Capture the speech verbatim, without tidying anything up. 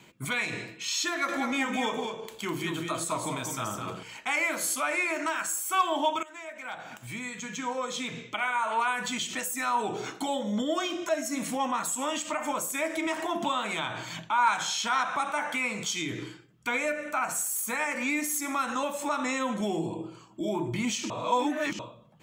Vem, chega comigo que o vídeo tá só começando. É isso aí, nação rubro-negra! Vídeo de hoje pra lá de especial, com muitas informações pra você que me acompanha. A chapa tá quente, treta seríssima no Flamengo. O bicho...